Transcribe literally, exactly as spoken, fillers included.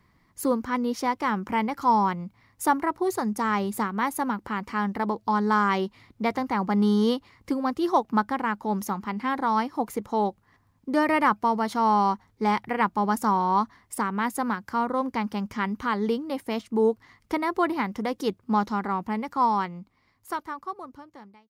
ศูนย์พาณิชยกรรมพระนครสำหรับผู้สนใจสามารถสมัครผ่านทางระบบออนไลน์ได้ตั้งแต่วันนี้ถึงวันที่หกมกราคมสองพันห้าร้อยหกสิบหกโดยระดับปวชและระดับปวสสามารถสมัครเข้าร่วมการแข่งขันผ่านลิงก์ใน Facebook คณะบริหารธุรกิจมทร.พระนครสอบถามข้อมูลเพิ่มเติมได้